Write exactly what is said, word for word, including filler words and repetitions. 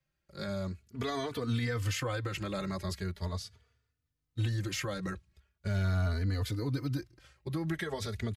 Eh, bland annat då Liev Schreiber, som jag lärde mig att han ska uttalas. Liev Schreiber eh, är med också. Och, det, och, det, och då brukar det vara så att man